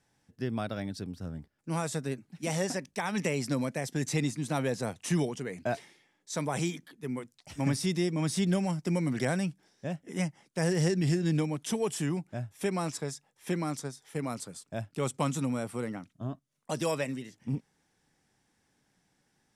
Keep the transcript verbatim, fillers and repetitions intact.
Det er mig, der ringer til dem stadigvæk. Nu har jeg så den. Jeg havde så et gammeldags nummer, der spillede tennis. Nu snakker vi altså tyve år tilbage. Ja. Som var helt... Det må, må man sige det? Må man sige et nummer? Det må man vel gerne, ikke? Ja. Ja, der havde, havde med med nummer toogtyve, ja. femoghalvtreds, femoghalvtreds, femoghalvtreds. Ja. Det var sponsornummeret, jeg havde fået dengang. Uh-huh. Og det var vanvittigt. Mm.